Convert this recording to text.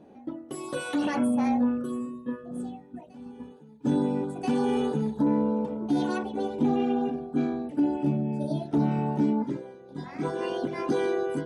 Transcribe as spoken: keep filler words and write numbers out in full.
But so,